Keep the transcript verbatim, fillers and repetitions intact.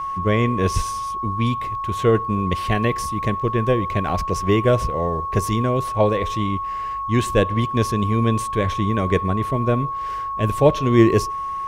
brain is weak to certain mechanics you can put in there. You can ask Las Vegas or casinos how they actually use that weakness in humans to actually, you know, get money from them. And the fortunate wheel is